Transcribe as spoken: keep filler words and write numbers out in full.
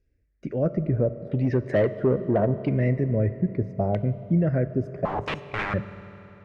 Die Orte gehörten zu dieser Zeit zur Landgemeinde Neuhückeswagen innerhalb des Kreises Peine.